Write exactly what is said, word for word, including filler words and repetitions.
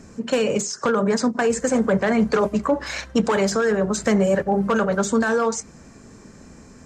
que es, Colombia es un país que se encuentra en el trópico y por eso debemos tener un, por lo menos una dosis